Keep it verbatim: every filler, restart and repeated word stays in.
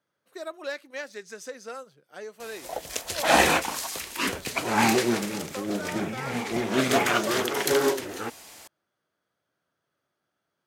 Porque era moleque mesmo, tinha dezesseis anos. Aí eu falei...